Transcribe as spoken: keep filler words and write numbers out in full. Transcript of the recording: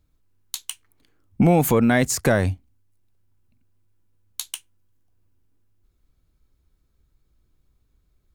Moon for night sky.